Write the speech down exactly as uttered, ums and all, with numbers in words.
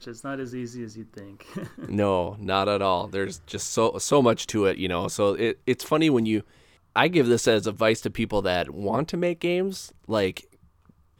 It's not as easy as you'd think. No, not at all. There's just so so much to it, you know. So it it's funny when you, I give this as advice to people that want to make games. Like,